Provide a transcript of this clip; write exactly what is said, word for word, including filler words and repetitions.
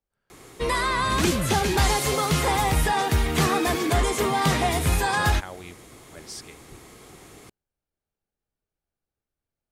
How we might escape.